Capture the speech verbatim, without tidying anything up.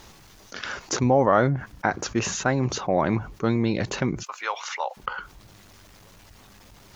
Tomorrow, at this same time, bring me a tenth of your flock.